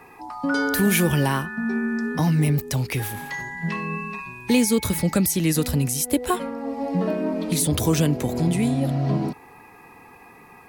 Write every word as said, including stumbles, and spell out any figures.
Toujours là, en même temps que vous. Les autres font comme si les autres n'existaient pas. Ils sont trop jeunes pour conduire.